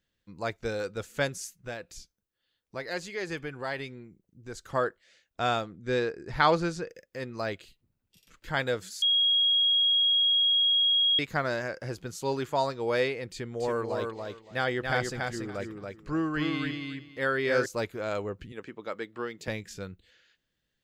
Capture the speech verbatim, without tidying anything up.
like the the fence that, like as you guys have been riding this cart, um, the houses and like kind of it kind of has been slowly falling away into more, more like, like now you're now passing, you're passing through, through like like brewery, brewery areas, like uh, where you know people got big brewing tanks and